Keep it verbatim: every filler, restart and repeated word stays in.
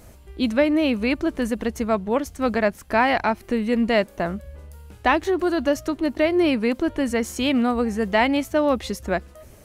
и двойные выплаты за противоборство «Городская автовендетта». Также будут доступны тройные выплаты за семь новых заданий сообщества,